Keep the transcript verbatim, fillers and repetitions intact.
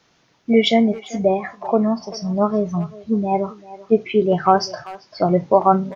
Le jeune Tibère prononce son oraison funèbre depuis les rostres sur le forum